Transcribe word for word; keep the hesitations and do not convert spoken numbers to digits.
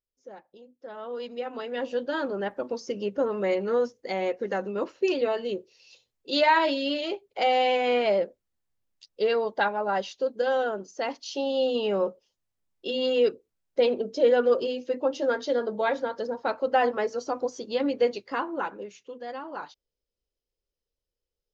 Então, e minha mãe me ajudando, né, para conseguir pelo menos é, cuidar do meu filho ali. E aí, é, eu estava lá estudando certinho e, tem- tirando, e fui continuando tirando boas notas na faculdade, mas eu só conseguia me dedicar lá, meu estudo era lá.